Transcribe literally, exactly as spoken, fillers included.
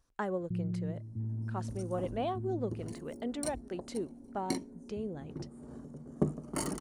I will look into it. Cost me what it may, I will look into it, and directly too, by daylight.